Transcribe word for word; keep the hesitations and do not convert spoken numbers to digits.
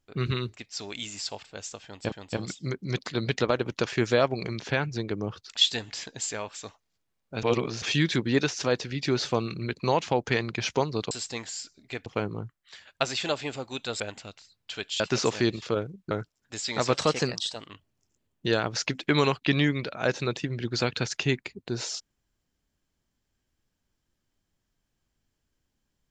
Mhm. Gibt so easy Softwares dafür und so Ja, für und ja, sowas. mit, mit, mittlerweile wird dafür Werbung im Fernsehen gemacht. Stimmt, ist ja auch so. Also du, auf YouTube, jedes zweite Video ist von mit NordVPN gesponsert Das Dings gibt. auf einmal. Also ich finde auf jeden Fall gut, dass Band hat. Twitch, Ja, das ganz auf jeden ehrlich. Fall. Ja. Deswegen ist Aber auch Kick trotzdem, entstanden. ja, aber es gibt immer noch genügend Alternativen, wie du gesagt hast, Kick. Das,